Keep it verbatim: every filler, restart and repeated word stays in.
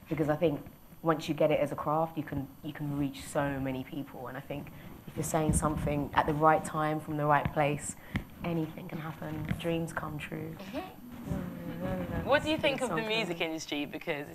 because I think once you get it as a craft, you can, you can reach so many people. And I think if you're saying something at the right time, from the right place, anything can happen. Dreams come true. Mm-hmm. What do you think of the music industry? Because